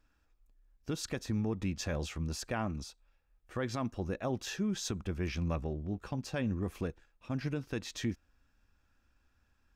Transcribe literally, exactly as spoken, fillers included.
thus getting more details from the scans. For example, the L two subdivision level will contain roughly one hundred thirty-two